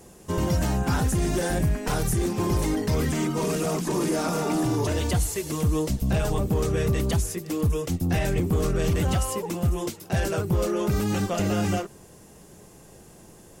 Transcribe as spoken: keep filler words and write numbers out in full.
Accident, accident, when the Jassy Guru, I want to read the Jassy Guru, everybody, the Jassy Guru, I love Guru, the color.